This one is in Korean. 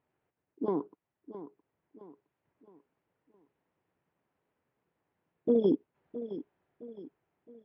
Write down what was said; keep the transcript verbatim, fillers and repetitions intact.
응. 응. 응. 응. 응. 응. 응. 응. 응.